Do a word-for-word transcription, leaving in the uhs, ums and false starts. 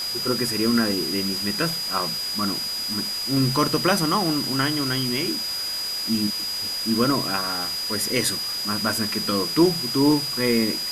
Yo creo que sería una de, de mis metas, a, bueno, un corto plazo, ¿no? Un, un año, un año y medio. Y, y bueno, ah, pues eso, más, más que todo. Tú, tú, ¿qué,